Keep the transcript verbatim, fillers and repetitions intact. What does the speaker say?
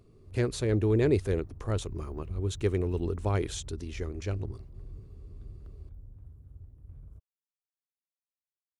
Can't say I'm doing anything at the present moment. I was giving a little advice to these young gentlemen.